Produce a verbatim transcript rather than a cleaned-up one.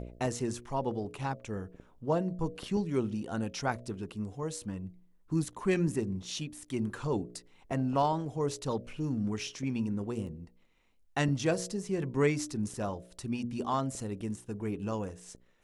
as his probable captor one peculiarly unattractive-looking horseman whose crimson sheepskin coat and long horsetail plume were streaming in the wind. And just as he had braced himself to meet the onset against the great Lois,